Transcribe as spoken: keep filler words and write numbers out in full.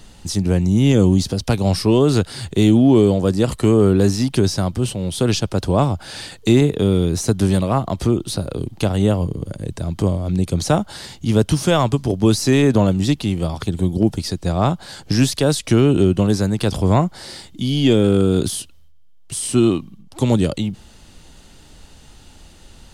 Sylvanie, où il se passe pas grand chose et où euh, on va dire que la Z I C c'est un peu son seul échappatoire et euh, ça deviendra un peu, sa carrière a été un peu amenée comme ça. Il va tout faire un peu pour bosser dans la musique, il va avoir quelques groupes, et cetera, jusqu'à ce que euh, dans les années quatre-vingts il euh, se, comment dire, il